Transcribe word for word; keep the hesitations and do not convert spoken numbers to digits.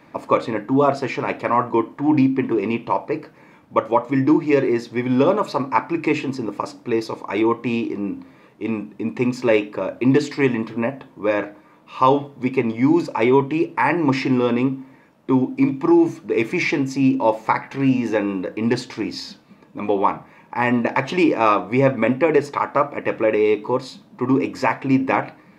Of course, in a two hour session, I cannot go too deep into any topic. But what we'll do here is we will learn of some applications in the first place of IoT in, in, in things like uh, industrial internet, where how we can use IoT and machine learning to improve the efficiency of factories and industries, number one. And actually, uh, we have mentored a startup at Applied A I course to do exactly that.